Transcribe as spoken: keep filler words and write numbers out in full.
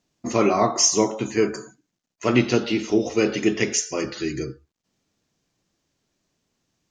Verlags sorgte für qualitativ hochwertige Textbeiträge.